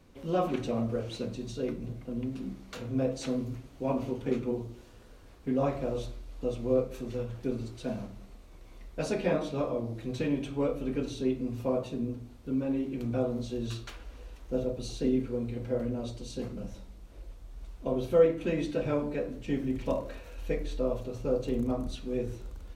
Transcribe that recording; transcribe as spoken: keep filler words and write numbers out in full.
Lovely time represented Seaton, and have met some wonderful people who, like us, does work for the good of the town. As a councillor, I will continue to work for the good of Seaton, fighting the many imbalances that are perceived when comparing us to Sidmouth. I was very pleased to help get the Jubilee clock fixed after thirteen months with